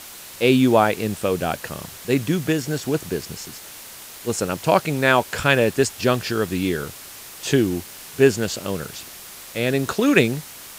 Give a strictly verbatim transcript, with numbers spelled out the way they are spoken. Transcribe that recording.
A U I info dot com. They do business with businesses. Listen, I'm talking now kind of at this juncture of the year to business owners, and including